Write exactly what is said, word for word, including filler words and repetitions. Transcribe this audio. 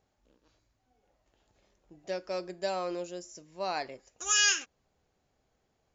да когда он уже свалит